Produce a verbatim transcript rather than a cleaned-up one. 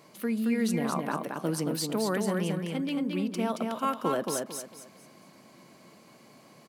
for years now about the closing of stores and the impending retail apocalypse.